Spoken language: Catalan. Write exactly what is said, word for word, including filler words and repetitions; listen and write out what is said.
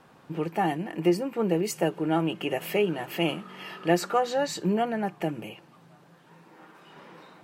Per tant, des d'un punt de vista econòmic i de feina a fer, les coses no han anat tan bé.